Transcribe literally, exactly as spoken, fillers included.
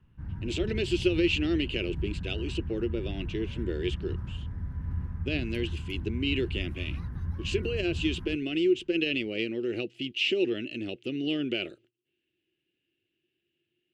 and the Sergeant Mister Salvation Army kettles being stoutly supported by volunteers from various groups. Then there's the Feed the Meter campaign, which simply asks you to spend money you would spend anyway in order to help feed children and help them learn better.